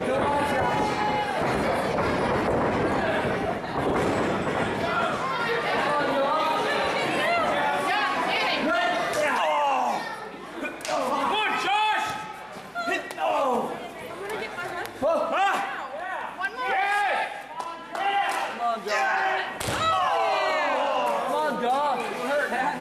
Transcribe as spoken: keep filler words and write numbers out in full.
Come on, Josh. Come on, Josh. You hurt, man.